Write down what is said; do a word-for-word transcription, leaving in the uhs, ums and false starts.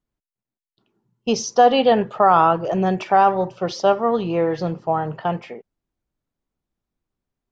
He studied in Prague and then travelled for several years in foreign countries.